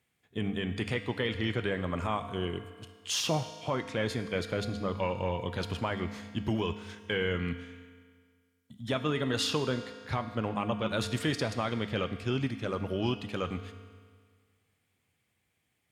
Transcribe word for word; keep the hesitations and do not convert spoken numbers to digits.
en, en det kan ikke gå galt helgardering, når man har øh, så høj klasse Andreas Christensen og, og, og Kasper Schmeichel i buret. Øh, jeg ved ikke, om jeg så den kamp med nogle andre briller. Altså de fleste, jeg har snakket med, kalder den kedelig, de kalder den rodet, de kalder den